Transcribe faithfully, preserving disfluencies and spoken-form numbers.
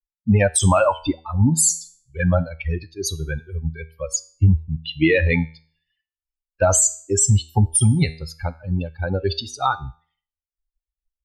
Naja, zumal auch die Angst, wenn man erkältet ist oder wenn irgendetwas hinten quer hängt, dass es nicht funktioniert. Das kann einem ja keiner richtig sagen.